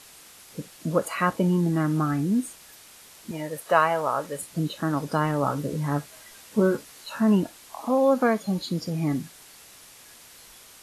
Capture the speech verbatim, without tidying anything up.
what's happening in our minds, you know, this dialogue, this internal dialogue that we have, we're turning all of our attention to Him.